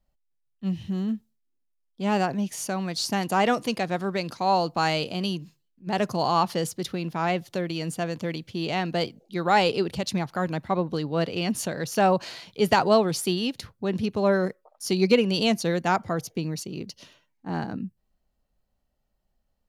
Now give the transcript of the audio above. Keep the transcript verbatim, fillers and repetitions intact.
Mhm. Yeah, that makes so much sense. I don't think I've ever been called by any medical office between five thirty and seven thirty p m, but you're right, it would catch me off guard and I probably would answer. So, is that well received when people are so you're getting the answer, that part's being received. Um